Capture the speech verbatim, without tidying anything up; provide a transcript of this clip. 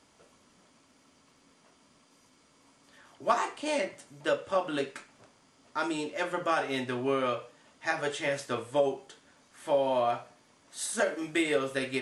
Why can't the public, I mean everybody in the world, have a chance to vote for certain bills that get